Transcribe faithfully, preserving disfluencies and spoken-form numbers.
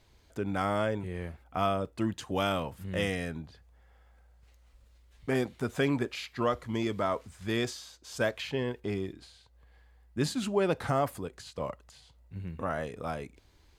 the nine yeah. uh, through twelve. Mm. And man, the thing that struck me about this section is this is where the conflict starts, mm-hmm. right? Like